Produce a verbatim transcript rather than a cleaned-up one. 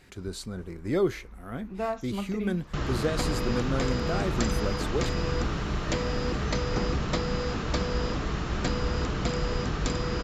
to the salinity of the ocean, all right? Да, the смотри. Human possesses the mammalian dive reflex, which...